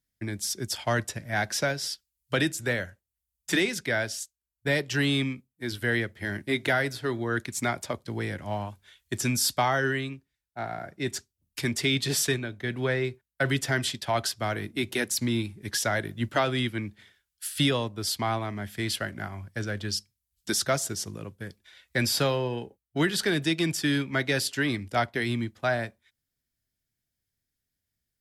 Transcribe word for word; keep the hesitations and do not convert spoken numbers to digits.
and it's it's hard to access, but it's there. Today's guest, that dream is very apparent. It guides her work. It's not tucked away at all. It's inspiring. Uh, it's contagious in a good way. Every time she talks about it, it gets me excited. You probably even feel the smile on my face right now as I just discuss this a little bit. And so we're just going to dig into my guest's dream, Doctor Amy Platt.